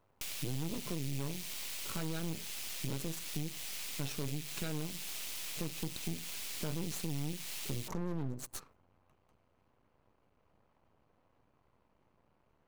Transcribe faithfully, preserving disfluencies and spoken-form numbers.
De nouveau candidat, Traian Băsescu a choisi Călin Tăriceanu comme Premier ministre.